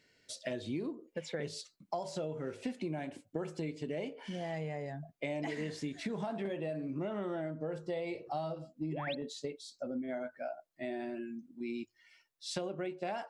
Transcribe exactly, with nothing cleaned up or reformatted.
as you. That's right. It's also her fifty-ninth birthday today. Yeah, yeah, yeah. And it is the two hundredth birthday of the United States of America. And we celebrate that